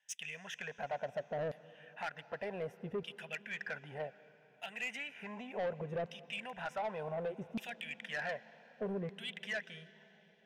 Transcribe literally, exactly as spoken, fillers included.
इसके लिए मुश्किलें पैदा कर सकता है। हार्दिक पटेल ने इस्तीफे की खबर ट्वीट कर दी है। अंग्रेजी, हिंदी और गुजराती तीनों भाषाओं में उन्होंने इस्तीफा ट्वीट किया है। उन्होंने ट्वीट किया कि